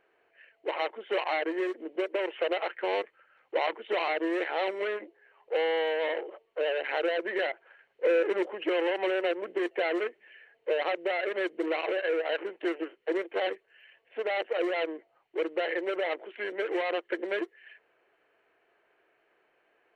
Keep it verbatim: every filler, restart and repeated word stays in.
waxaa ku soo caariyay muddo dhowr sano ah ka hor waxaa ku soo caariyay haan weyn oo haraadiga inuu ku jiro loo malaynayo mudday taallay hadda inay dilaacday ay arrinteedu taagan tahay sidaas ayaan warbaahinada aan ku siinay waana tagnay